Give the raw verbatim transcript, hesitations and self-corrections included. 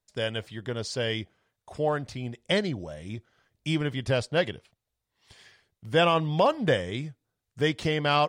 than if you're going to say quarantine anyway, even if you test negative. Then on Monday, they came out